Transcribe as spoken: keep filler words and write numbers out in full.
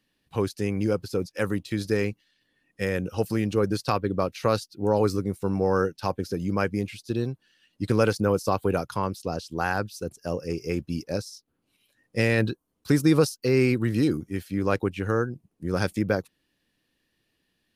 posting new episodes every Tuesday. And hopefully you enjoyed this topic about trust. We're always looking for more topics that you might be interested in. You can let us know at softway.com slash labs. That's L A A B S. And please leave us a review if you like what you heard. You'll have feedback.